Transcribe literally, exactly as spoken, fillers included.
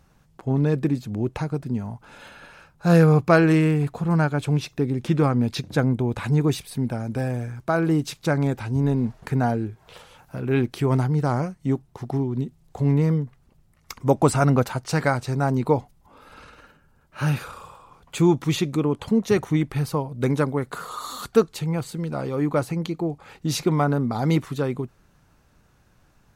보내드리지 못하거든요. 아유, 빨리 코로나가 종식되길 기도하며 직장도 다니고 싶습니다. 네, 빨리 직장에 다니는 그날을 기원합니다. 육구구공 님, 먹고 사는 것 자체가 재난이고, 아유, 주 부식으로 통째 구입해서 냉장고에 가득 챙겼습니다. 여유가 생기고 이 시간만은 마음이 부자이고